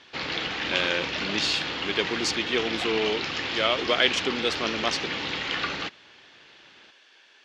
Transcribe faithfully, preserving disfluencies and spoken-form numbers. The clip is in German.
äh, nicht mit der Bundesregierung so ja, übereinstimmen, dass man eine Maske nimmt.